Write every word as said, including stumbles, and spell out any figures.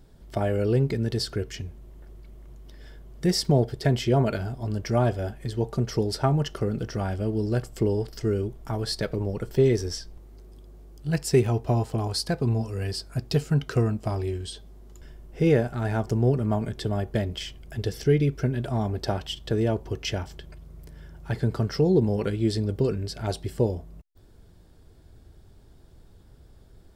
via a link in the description. This small potentiometer on the driver is what controls how much current the driver will let flow through our stepper motor phases. Let's see how powerful our stepper motor is at different current values. Here I have the motor mounted to my bench and a three D printed arm attached to the output shaft. I can control the motor using the buttons as before.